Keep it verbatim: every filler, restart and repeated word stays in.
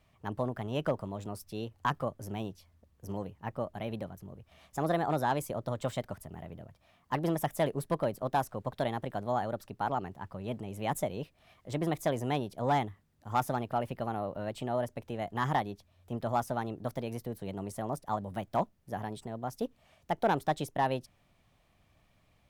nám ponúka niekoľko možností, ako zmeniť zmluvy, ako revidovať zmluvy. Samozrejme, ono závisí od toho, čo všetko chceme revidovať. Ak by sme sa chceli uspokojiť s otázkou, po ktorej napríklad volá Európsky parlament ako jednej z viacerých, že by sme chceli zmeniť len hlasovanie kvalifikovanou väčšinou, respektíve nahradiť týmto hlasovaním dovtedy existujúcu jednomyseľnosť alebo veto v zahraničnej oblasti, tak to nám stačí spraviť